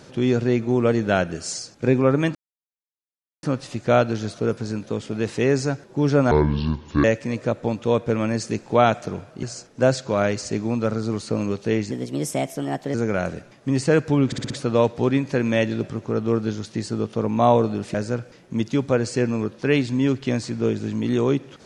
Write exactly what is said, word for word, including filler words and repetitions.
irregularidades. Regularmente notificado, o gestor apresentou sua defesa, cuja análise técnica apontou a permanência de quatro, das quais, segundo a resolução número três de dois mil e sete, são de natureza grave. O Ministério Público Estadual, por intermédio do Procurador de Justiça, doutor Mauro Del César, emitiu o parecer número três mil quinhentos e dois de dois mil e oito,